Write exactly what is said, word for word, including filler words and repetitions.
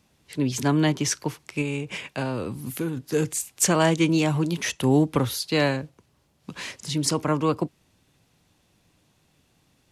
Všechny významné tiskovky, celé dění, já hodně čtu, prostě snažím se opravdu jako